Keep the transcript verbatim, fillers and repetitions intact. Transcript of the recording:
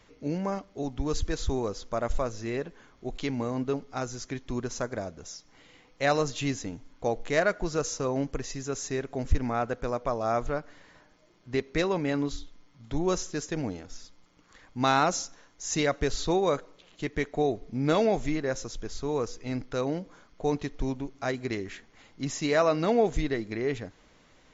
uma ou duas pessoas para fazer o que mandam as Escrituras Sagradas. Elas dizem: qualquer acusação precisa ser confirmada pela palavra de pelo menos duas testemunhas. Mas, se a pessoa que pecou não ouvir essas pessoas, então conte tudo à igreja. E se ela não ouvir a igreja,